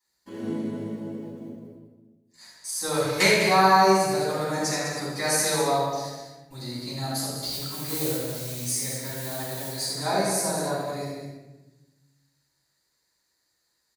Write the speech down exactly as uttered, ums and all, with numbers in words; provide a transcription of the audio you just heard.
So hey guys, welcome to my channel. तो कैसे हो आप? मुझे यकीन है आप सब ठीक होंगे और अपनी सेहत का ख्याल रखेंगे। सो गाइस, अगर आप मेरे